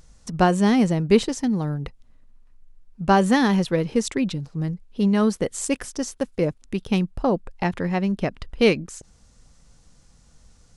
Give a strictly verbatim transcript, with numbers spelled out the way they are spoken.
Bazin is ambitious and learned. Bazin has read history, gentlemen. He knows that Sixtus the Fifth became pope after having kept pigs.